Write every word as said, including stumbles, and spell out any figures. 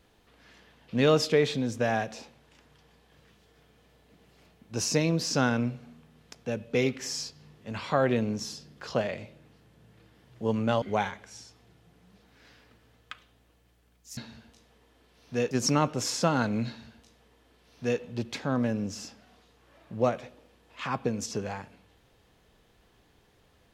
And the illustration is that the same sun that bakes and hardens clay will melt wax. That it's not the sun that determines what happens to that.